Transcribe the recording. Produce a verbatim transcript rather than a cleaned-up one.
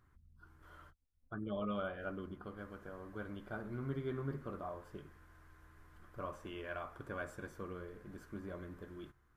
Spagnolo era l'unico che poteva, Guernica, non mi, ri- non mi ricordavo, sì, però sì, era, poteva essere solo ed esclusivamente lui.